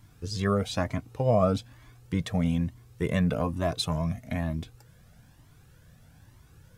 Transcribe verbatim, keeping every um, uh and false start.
zero second pause between the end of that song and